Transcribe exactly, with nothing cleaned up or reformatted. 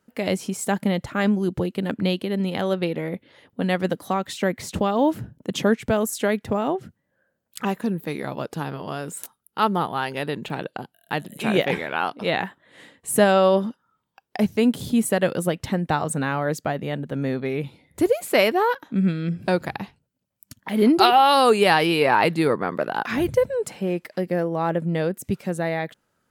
as he's stuck in a time loop, waking up naked in the elevator whenever the clock strikes twelve. The church bells strike twelve. I couldn't figure out what time it was. I'm not lying. I didn't try to. I didn't try yeah. to figure it out. Yeah. So I think he said it was like ten thousand hours by the end of the movie. Did he say that? Mm-hmm. Okay. I didn't. Take, oh yeah, yeah, I do remember that. I didn't take like a lot of notes because I actually